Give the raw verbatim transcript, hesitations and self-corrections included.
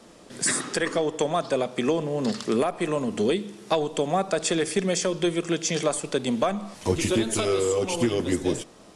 Trec automat de la pilonul unu la pilonul doi, automat acele firme și-au doi virgulă cinci la sută din bani. Au citit, au citit Robin Hood.